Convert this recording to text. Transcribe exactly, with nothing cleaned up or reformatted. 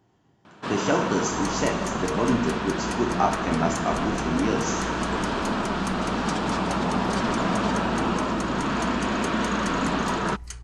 The shelters and sheds that volunteer groups put up can last up to three years.